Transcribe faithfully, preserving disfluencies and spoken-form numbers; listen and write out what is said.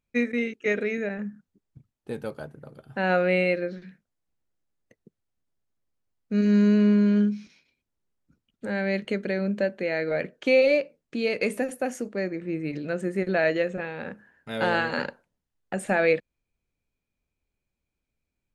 Sí, sí, qué risa. Te toca, te toca. A ver. mm, a ver qué pregunta te hago. A ver, ¿qué pie... Esta está súper difícil. No sé si la vayas a, A ver, a, a saber.